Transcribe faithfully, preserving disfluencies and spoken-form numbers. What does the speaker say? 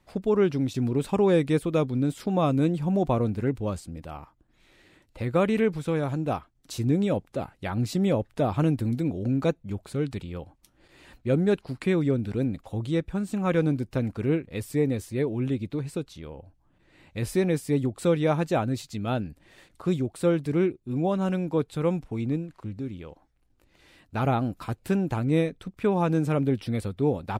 후보를 중심으로 서로에게 쏟아붓는 수많은 혐오 발언들을 보았습니다. 대가리를 부숴야 한다, 지능이 없다, 양심이 없다 하는 등등 온갖 욕설들이요. 몇몇 국회의원들은 거기에 편승하려는 듯한 글을 에스엔에스에 올리기도 했었지요. 에스엔에스에 욕설이야 하지 않으시지만 그 욕설들을 응원하는 것처럼 보이는 글들이요. 나랑 같은 당에 투표하는 사람들 중에서도 나